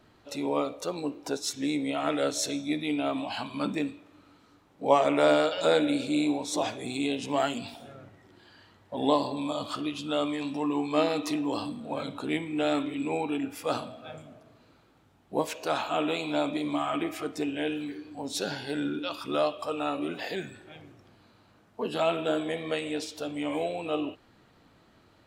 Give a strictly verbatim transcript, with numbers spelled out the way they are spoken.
وأتم التسليم على سيدنا محمد وعلى آله وصحبه أجمعين. اللهم أخرجنا من ظلمات الوهم وأكرمنا بنور الفهم وافتح علينا بمعرفة العلم وسهل أخلاقنا بالحلم واجعلنا ممن يستمعون